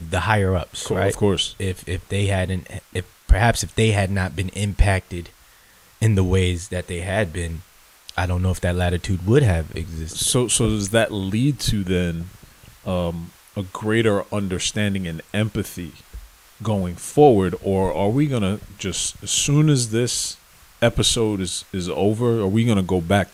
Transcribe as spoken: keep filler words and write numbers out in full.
the higher ups, cool, right? Of course. If if they hadn't, if perhaps if they had not been impacted in the ways that they had been, I don't know if that latitude would have existed. So so does that lead to then um, a greater understanding and empathy going forward, or are we gonna just, as soon as this episode is is over, are we gonna go back